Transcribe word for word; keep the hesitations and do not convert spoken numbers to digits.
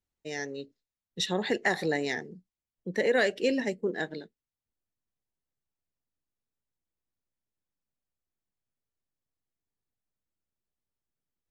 يعني مش هروح الأغلى يعني. انت ايه رأيك، ايه اللي هيكون أغلى؟